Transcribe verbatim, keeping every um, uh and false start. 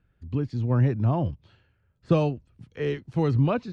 blitzes weren't hitting home. So it, for as much